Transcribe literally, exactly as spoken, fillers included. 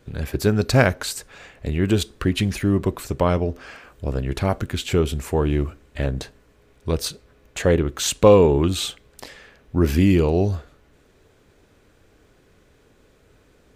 And if it's in the text and you're just preaching through a book of the Bible, well, then your topic is chosen for you, and let's try to expose, reveal,